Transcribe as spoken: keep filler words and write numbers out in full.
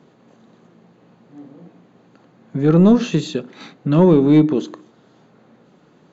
вернувшийся новый выпуск